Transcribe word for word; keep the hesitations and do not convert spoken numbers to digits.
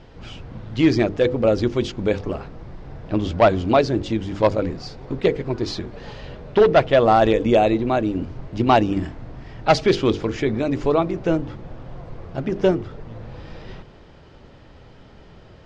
Dizem até que o Brasil foi descoberto lá. É um dos bairros mais antigos de Fortaleza. O que é que aconteceu? Toda aquela área ali, área de marinho, de marinha. As pessoas foram chegando e foram habitando. Habitando.